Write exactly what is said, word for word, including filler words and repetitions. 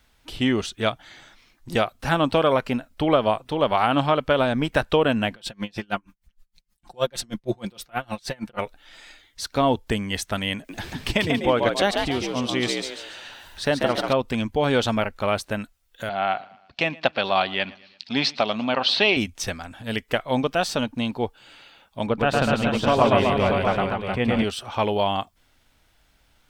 Hughes. Ja, ja hän on todellakin tuleva, tuleva N H L-pelaaja, mitä todennäköisemmin, sillä kun aikaisemmin puhuin tuosta N H L Central Scoutingista, niin Kenin poika Jack Hughes on siis Central Scoutingin pohjoisamerikkalaisten ää, kenttäpelaajien listalla numero seitsemän. Eli onko tässä nyt niin kuin, onko tässä, tässä nyt niin salaliittoa, että Ken Hughes haluaa